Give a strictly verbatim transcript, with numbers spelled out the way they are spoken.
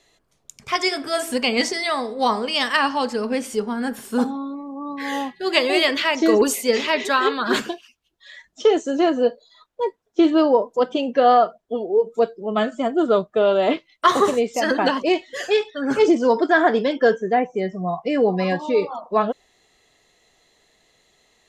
他这个歌词感觉是那种网恋爱好者会喜欢的词，哦，就感觉有点太狗血太抓马。确实确实，那其实我我听歌我我我我蛮喜欢这首歌的、哦、我跟你相反，因为因为因为其实我不知道它里面歌词在写什么，因为我没有去网